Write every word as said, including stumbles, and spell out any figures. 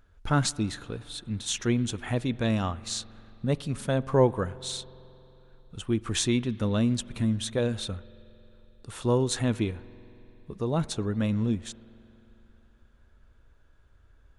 past these cliffs into streams of heavy bay ice, making fair progress. As we proceeded, the lanes became scarcer, the floes heavier, but the latter remained loose.